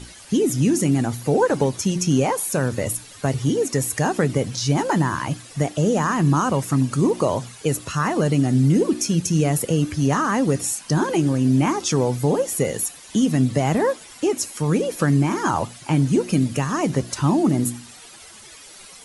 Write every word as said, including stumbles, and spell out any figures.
He's using an affordable T T S service, but he's discovered that Gemini, the A I model from Google, is piloting a new T T S A P I with stunningly natural voices. Even better, it's free for now, and you can guide the tone and